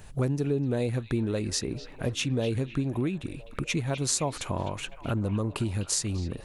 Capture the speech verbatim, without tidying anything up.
Gwendolyn may have been lazy, and she may have been greedy, but she had a soft heart, and the monkey had seen this.